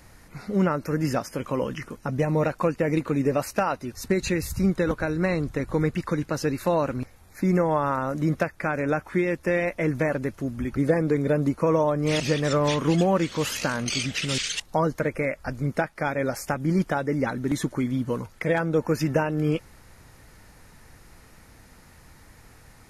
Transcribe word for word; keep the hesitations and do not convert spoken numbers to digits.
Un altro disastro ecologico. Abbiamo raccolti agricoli devastati, specie estinte localmente come piccoli paseriformi, fino ad intaccare la quiete e il verde pubblico. Vivendo in grandi colonie generano rumori costanti vicino, oltre che ad intaccare la stabilità degli alberi su cui vivono, creando così danni